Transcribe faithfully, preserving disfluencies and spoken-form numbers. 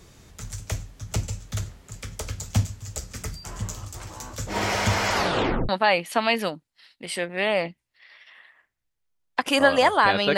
Vai, só mais um. Deixa eu ver. Aquilo ali é Ó, tem essa lamen,